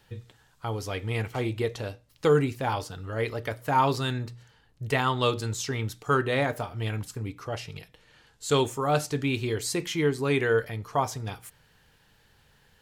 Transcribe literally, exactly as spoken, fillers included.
I was like, man, if I could get to thirty thousand, right? Like a thousand downloads and streams per day, I thought, man, I'm just going to be crushing it. So for us to be here six years later and crossing that,